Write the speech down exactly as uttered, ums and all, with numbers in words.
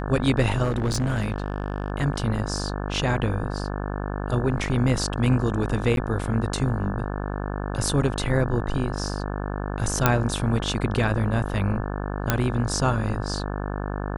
What ye beheld was night, emptiness, shadows, a wintry mist mingled with a vapor from the tomb, a sort of terrible peace, a silence from which you could gather nothing, not even sighs.